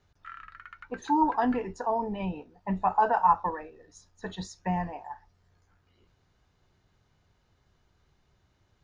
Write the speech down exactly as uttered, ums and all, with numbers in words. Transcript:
It flew under its own name and for other operators, such as Spanair.